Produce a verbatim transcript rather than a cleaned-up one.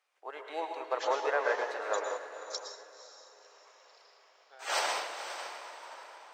पूरी टीम थी पर बॉल भी रन रेडी चल रहा था।